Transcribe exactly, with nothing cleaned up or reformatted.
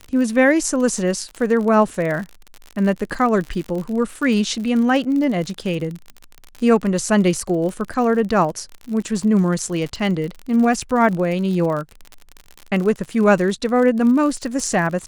He was very solicitous for their welfare, and that the colored people who were free should be enlightened and educated. He opened a Sunday school for colored adults, which was numerously attended, in West Broadway, New York, and with a few others devoted the most of the Sabbath